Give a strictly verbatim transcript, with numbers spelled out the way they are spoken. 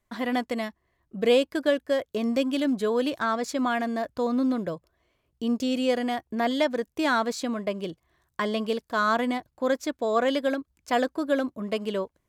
ഉദാഹരണത്തിന്, ബ്രേക്കുകൾക്ക് എന്തെങ്കിലും ജോലി ആവശ്യമാണെന്ന് തോന്നുന്നുണ്ടോ, ഇന്റീരിയറിന് നല്ല വൃത്തി ആവശ്യമുണ്ടെങ്കിൽ, അല്ലെങ്കിൽ കാറിന് കുറച്ച് പോറലുകളും ചളുക്കുകളും ഉണ്ടെങ്കിലോ?